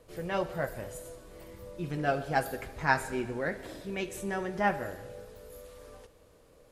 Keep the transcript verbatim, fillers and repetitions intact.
For no purpose. Even though he has the capacity to work, he makes no endeavor.